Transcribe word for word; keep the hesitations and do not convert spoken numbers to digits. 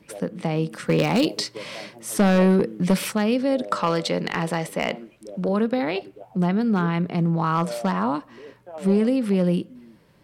that they create. So the flavoured collagen, as I said, waterberry, lemon lime and wildflower, really, really